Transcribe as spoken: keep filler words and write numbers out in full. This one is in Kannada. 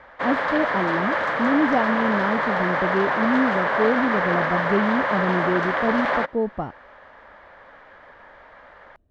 ಅಷ್ಟೇ ಅಲ್ಲ, ಮುಂಜಾನೆ ನಾಲ್ಕು ಗಂಟೆಗೆ ಉಳಿಯುವ ಕೋಗಿಲೆಗಳ ಬಗ್ಗೆಯೂ ಅವನಿಗೆ ವಿಪರೀತ ಕೋಪ.